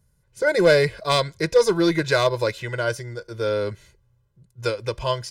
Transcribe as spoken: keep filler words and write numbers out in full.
So anyway, um, it does a really good job of like humanizing the the the, the punks.